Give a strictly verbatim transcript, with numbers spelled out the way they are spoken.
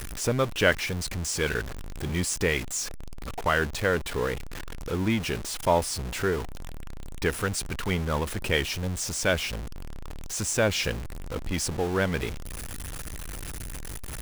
Some objections considered: the new states, acquired territory, allegiance false and true, difference between nullification and secession, secession, a peaceable remedy.